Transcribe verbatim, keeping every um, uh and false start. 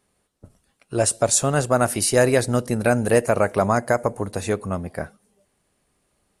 Les persones beneficiàries no tindran dret a reclamar cap aportació econòmica.